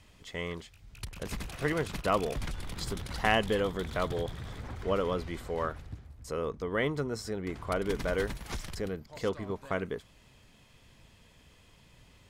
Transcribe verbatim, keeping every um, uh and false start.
change. That's pretty much double. Just a tad bit over double what it was before. So the range on this is going to be quite a bit better. It's going to kill people quite a bit.